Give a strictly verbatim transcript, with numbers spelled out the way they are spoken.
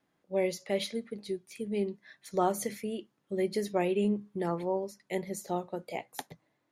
were especially productive in philosophy, religious writing, novels, and historical text.